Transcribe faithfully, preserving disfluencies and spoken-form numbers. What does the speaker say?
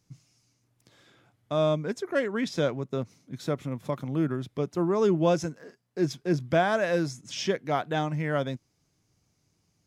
Um, it's a great reset with the exception of fucking looters, but there really wasn't as as bad as shit got down here. I think